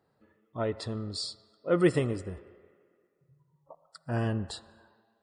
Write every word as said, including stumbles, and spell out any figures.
items, everything is there. And